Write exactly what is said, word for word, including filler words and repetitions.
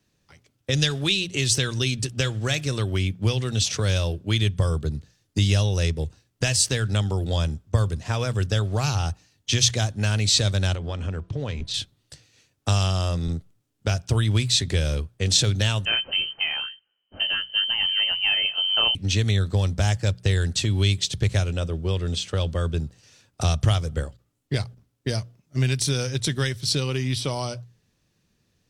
And their wheat is their lead, their regular wheat, Wilderness Trail, Wheated Bourbon, the yellow label. That's their number one bourbon. However, their rye just got ninety-seven out of one hundred points um, about three weeks ago. And so now and Jimmy are going back up there in two weeks to pick out another Wilderness Trail bourbon uh, private barrel. Yeah, yeah. I mean, it's a it's a great facility. You saw it.